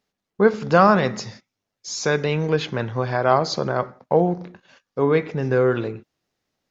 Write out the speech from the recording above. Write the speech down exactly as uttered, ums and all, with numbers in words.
"We've done it," said the Englishman, who had also awakened early.